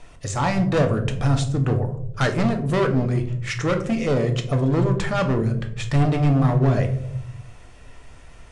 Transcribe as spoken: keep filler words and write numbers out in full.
As I endeavored to pass the door, I inadvertently struck the edge of a little taboret standing in my way.